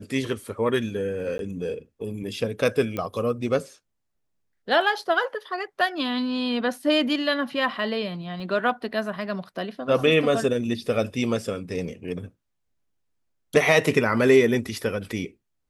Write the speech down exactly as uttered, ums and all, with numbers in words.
اشتغلتيش غير في حوار ال ال الشركات العقارات دي بس؟ لا لا، اشتغلت في حاجات تانية يعني، بس هي دي اللي انا فيها حاليا يعني. جربت كذا حاجة مختلفة طب بس ايه استقرت. مثلا اللي اشتغلتيه مثلا تاني غيرها؟ ده حياتك العملية اللي انت اشتغلتيه.